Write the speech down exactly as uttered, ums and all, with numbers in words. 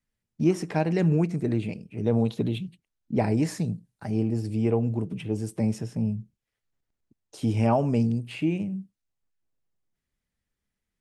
E esse cara, ele é muito inteligente, ele é muito inteligente. E aí sim, aí eles viram um grupo de resistência, assim, que realmente